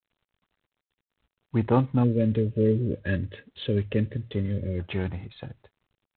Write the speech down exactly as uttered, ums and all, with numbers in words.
We don't know when the war will end, so we can continue our journey, he said.